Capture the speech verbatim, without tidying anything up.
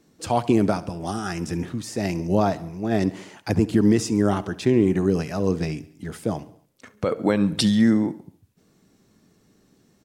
talking about the lines and who's saying what and when, I think you're missing your opportunity to really elevate your film. But when do you